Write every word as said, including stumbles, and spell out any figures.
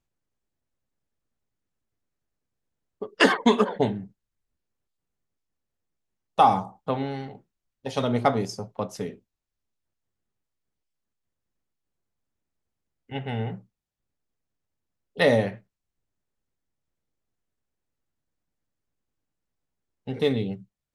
Tá, então. Deixa eu dar minha cabeça, pode ser. Uhum. É, entendi.